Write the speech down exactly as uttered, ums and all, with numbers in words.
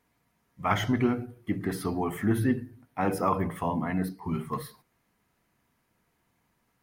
Waschmittel gibt es sowohl flüssig als auch in Form eines Pulvers.